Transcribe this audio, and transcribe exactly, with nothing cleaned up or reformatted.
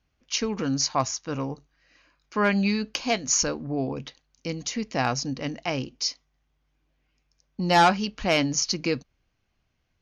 Children's Hospital for a new cancer ward in two thousand eight. Now he plans to give